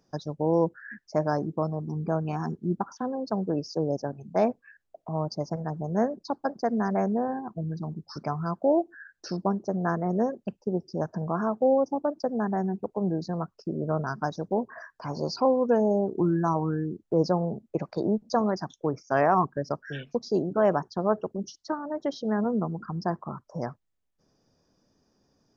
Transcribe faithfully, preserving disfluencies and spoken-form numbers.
가지고 제가 이번에 문경에 한 이 박 삼 일 정도 있을 예정인데 어, 제 생각에는 첫 번째 날에는 어느 정도 구경하고 두 번째 날에는 액티비티 같은 거 하고 세 번째 날에는 조금 느즈막히 일어나가지고 다시 서울에 올라올 예정 이렇게 일정을 잡고 있어요. 그래서 네. 혹시 이거에 맞춰서 조금 추천해 주시면 너무 감사할 것 같아요.